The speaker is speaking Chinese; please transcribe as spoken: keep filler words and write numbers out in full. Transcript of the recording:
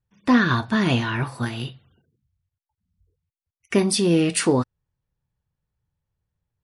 大败而回。根据楚